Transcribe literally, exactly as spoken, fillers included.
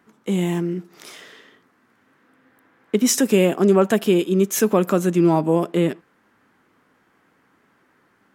E, e visto che ogni volta che inizio qualcosa di nuovo e